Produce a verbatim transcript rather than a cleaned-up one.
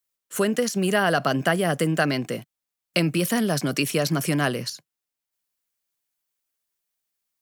Fuentes mira a la pantalla atentamente. Empiezan las noticias nacionales.